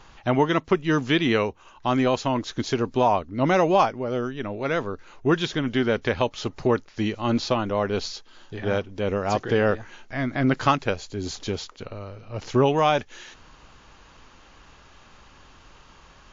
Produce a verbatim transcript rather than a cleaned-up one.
And we're going to put your video on the All Songs Considered blog, no matter what, whether, you know, whatever. We're just going to do that to help support the unsigned artists yeah. that, that are That's out there. Idea. And and the contest is just uh, a thrill ride.